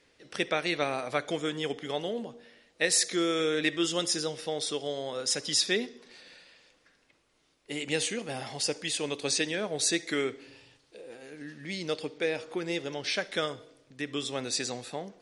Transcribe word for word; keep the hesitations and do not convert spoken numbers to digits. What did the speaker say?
préparé va, va convenir au plus grand nombre? Est-ce que les besoins de ces enfants seront satisfaits? Et bien sûr, ben, on s'appuie sur notre Seigneur. On sait que euh, lui, notre Père, connaît vraiment chacun des besoins de ses enfants.